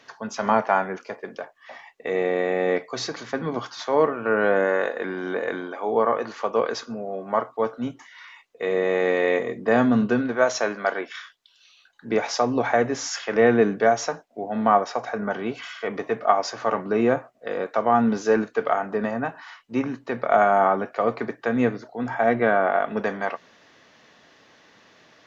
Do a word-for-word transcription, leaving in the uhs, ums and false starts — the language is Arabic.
تكون سمعت عن الكاتب ده. آه، قصة الفيلم باختصار، آه، ال- اللي هو رائد الفضاء اسمه مارك واتني. آه، ده من ضمن بعثة للمريخ. بيحصل له حادث خلال البعثة وهم على سطح المريخ، بتبقى عاصفة رملية، آه، طبعا مش زي اللي بتبقى عندنا هنا. دي اللي بتبقى على الكواكب التانية بتكون حاجة مدمرة.